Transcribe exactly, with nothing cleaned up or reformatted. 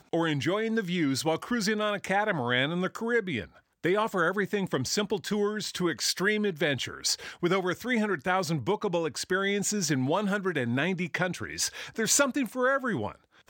or enjoying the views while cruising on a catamaran in the Caribbean. They offer everything from simple tours to extreme adventures. With over three hundred thousand bookable experiences in one hundred ninety countries, there's something for everyone.